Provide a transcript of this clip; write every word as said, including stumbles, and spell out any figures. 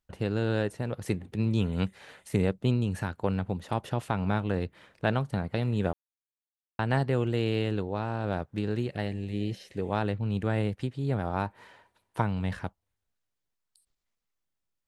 เทเลอร์เช่นแบบศิลปินหญิงศิลปินหญิงสากลนะผมชอบชอบฟังมากเลยและนอกจากนั้นก็ยังมีแบบลานาเดลเรยหรือว่าแบบบิลลี่ไอลิชหรือว่าอะไรพวกนี้ด้วยพี่ๆยังแบบว่าฟังไหมครับ